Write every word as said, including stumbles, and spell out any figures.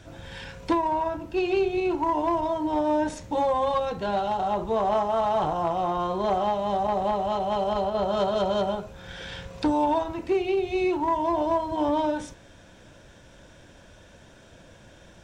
Тонкий голос подавала, тонкий голос.